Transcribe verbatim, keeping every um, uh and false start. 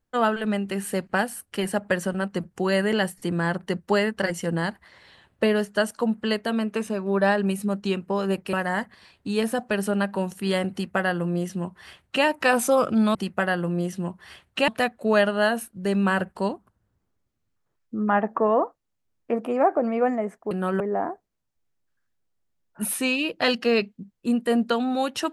probablemente sepas que esa persona te puede lastimar, te puede traicionar, pero estás completamente segura al mismo tiempo de que hará y esa persona confía en ti para lo mismo. ¿Qué acaso no ti para lo mismo? ¿Qué te acuerdas de Marco? Marco, el que iba conmigo en la No lo, escuela. sí, el que intentó mucho